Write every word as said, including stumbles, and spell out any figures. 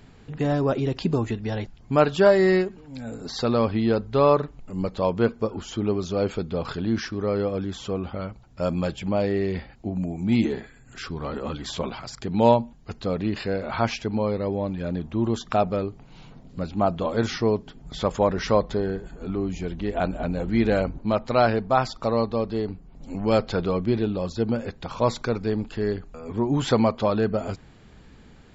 و ایرکی به وجود بیارید. مرجع صلاحیت دار مطابق به اصول وظایف داخلی شورای عالی صلح مجمع عمومی شورای عالی صلح است که ما به تاریخ هشت ماه روان یعنی دو روز قبل مجمع دایر شد، سفارشات لوی جرگه عنعنوی را مطرح بحث قرار دادیم و تدابیر لازم اتخاذ کردیم که رؤوس مطالب